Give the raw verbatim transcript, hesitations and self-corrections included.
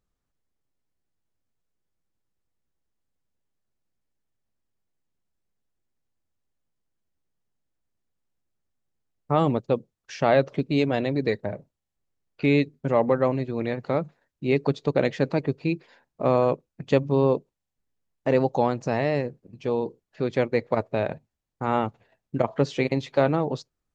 हाँ मतलब शायद, क्योंकि ये मैंने भी देखा है कि रॉबर्ट डाउनी जूनियर का ये कुछ तो कनेक्शन था, क्योंकि अ, जब, अरे वो कौन सा है जो फ्यूचर देख पाता है, हाँ, डॉक्टर स्ट्रेंज का ना, उस